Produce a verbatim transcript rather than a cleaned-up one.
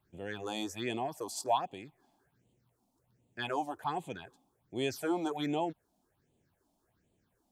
very lazy, and also sloppy and overconfident. We assume that we know.